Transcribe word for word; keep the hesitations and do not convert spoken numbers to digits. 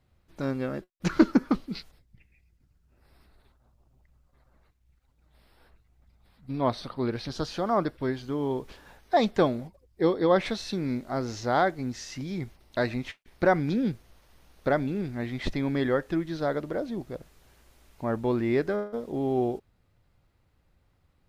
Entendeu? Nossa, a goleiro é sensacional depois do. É, então, eu, eu acho assim, a zaga em si, a gente, pra mim, pra mim, a gente tem o melhor trio de zaga do Brasil, cara. Com a Arboleda, o